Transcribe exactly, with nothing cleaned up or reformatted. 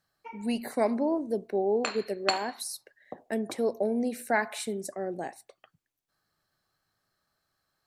Recrumble the bowl with a rasp until only fractions are left.